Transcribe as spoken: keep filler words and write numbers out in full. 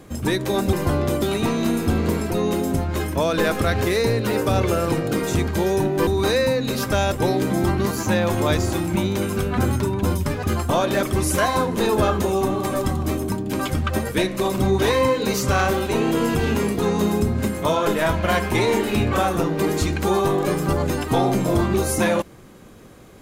Vê como tudo lindo, olha pra aquele balão de coco, ele está como no céu vai sumindo. Olha pro céu, meu amor, vê como ele está lindo. Olha pra aquele balão de coco, como no céu.